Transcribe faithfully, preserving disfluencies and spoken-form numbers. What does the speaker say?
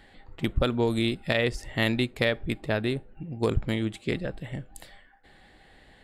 Triple bogie, S, handicap इत्यादि golf में use किए जाते हैं।